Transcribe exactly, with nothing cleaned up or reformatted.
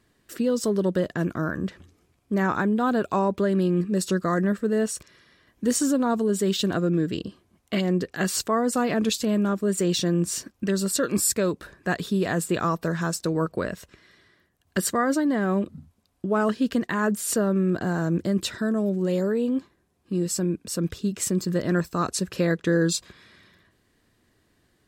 feels a little bit unearned. Now, I'm not at all blaming Mister Gardner for this. This is a novelization of a movie. And as far as I understand novelizations, there's a certain scope that he as the author has to work with. As far as I know, while he can add some um, internal layering, you know, some, some peeks into the inner thoughts of characters,